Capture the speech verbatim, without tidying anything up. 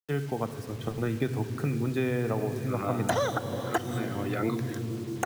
될 것 같아서 저는 이게 더 큰 문제라고 생각합니다. 어, 양극